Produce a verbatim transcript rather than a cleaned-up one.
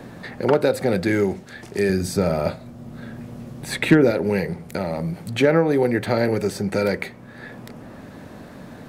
And what that's going to do is uh, secure that wing. Um, generally when you're tying with a synthetic